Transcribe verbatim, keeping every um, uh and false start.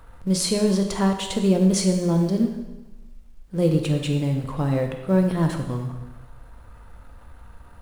Monsieur is attached to the embassy in London? Lady Georgina inquired, growing affable.